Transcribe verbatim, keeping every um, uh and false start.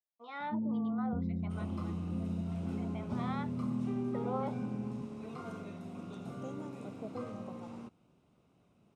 Ya minimal lulus S M A S M A terus